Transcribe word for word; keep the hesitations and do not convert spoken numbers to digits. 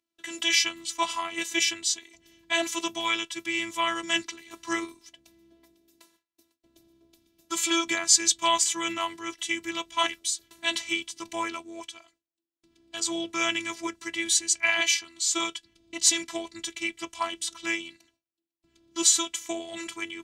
conditions for high efficiency and for the boiler to be environmentally approved. The flue gases pass through a number of tubular pipes and heat the boiler water. As all burning of wood produces ash and soot, it's important to keep the pipes clean. The soot formed when you